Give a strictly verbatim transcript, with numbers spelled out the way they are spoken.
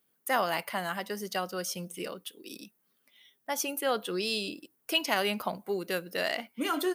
在我来看啊，它就是叫做新自由主义。那新自由主义听起来有点恐怖，对不对？没有，就是